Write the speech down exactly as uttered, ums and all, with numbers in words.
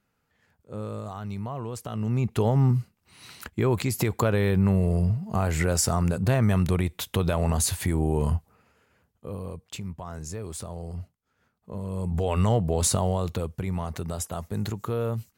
Animalul ăsta numit om e o chestie cu care nu aș vrea să am. De-aia mi-am dorit totdeauna să fiu uh, cimpanzeu sau uh, bonobo sau o altă primată de asta, pentru că